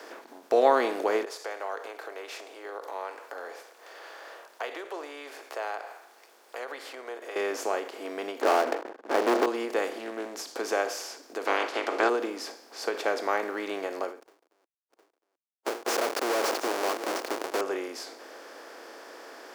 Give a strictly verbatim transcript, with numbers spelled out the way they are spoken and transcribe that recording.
boring way to spend our incarnation here on earth. I do believe that every human is like a mini God. I do believe that humans possess divine capabilities such as mind reading and levitation. It's up to us to unlock these capabilities.